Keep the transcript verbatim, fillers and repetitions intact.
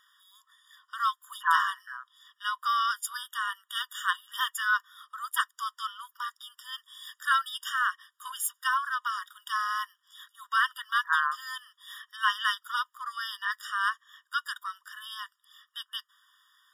เราคุยกันแล้วก็ช่วยกันแก้ไขหรืออาจจะรู้จักตัวตนลูกมากยิ่งขึ้นคราวนี้ค่ะโควิด สิบเก้า ระบาดคุณการอยู่บ้านกันมากยิ่งขึ้นหลายๆครอบครัวนะคะก็เกิดความเครียดเด็กๆ